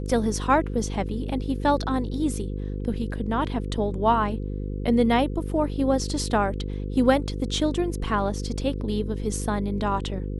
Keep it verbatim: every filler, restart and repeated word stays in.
Still his heart was heavy, and he felt uneasy, though he could not have told why. And the night before he was to start, he went to the children's palace to take leave of his son and daughter.